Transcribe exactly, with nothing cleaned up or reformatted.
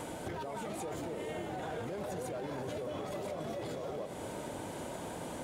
J'en suis certain, même si c'est à une hauteur de soixante pour cent,